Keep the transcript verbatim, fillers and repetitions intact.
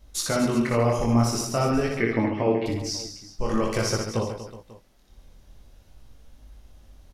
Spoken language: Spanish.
buscando un trabajo más estable que con Hawkins, por lo que aceptó.